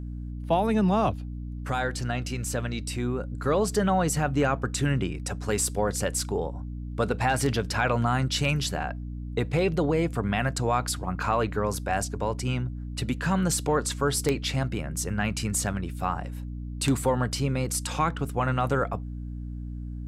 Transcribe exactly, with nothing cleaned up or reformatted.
falling in love. Prior to nineteen seventy-two, girls didn't always have the opportunity to play sports at school, but the passage of Title nine changed that. It paved the way for Manitowoc's Roncalli girls basketball team to become the sport's first state champions in nineteen seventy-five. Two former teammates talked with one another about